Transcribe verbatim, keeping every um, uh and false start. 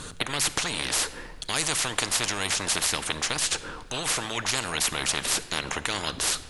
It must please, either from considerations of self-interest or from more generous motives and regards.